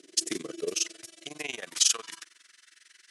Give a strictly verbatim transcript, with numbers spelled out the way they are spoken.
συστήματος είναι η ανισότητα.